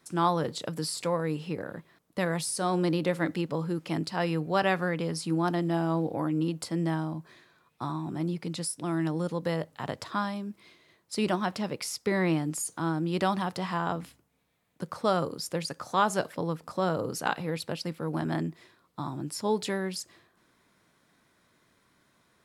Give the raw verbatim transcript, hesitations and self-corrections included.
knowledge of the story here. There are so many different people who can tell you whatever it is you want to know or need to know, um, and you can just learn a little bit at a time. So you don't have to have experience. Um, you don't have to have the clothes. There's a closet full of clothes out here, especially for women um, and soldiers.